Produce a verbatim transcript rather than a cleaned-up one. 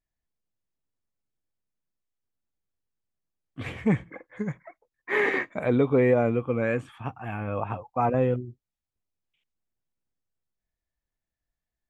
قال لكم ايه؟ قال لكم انا اسف، حق يعني، وحقكم عليا.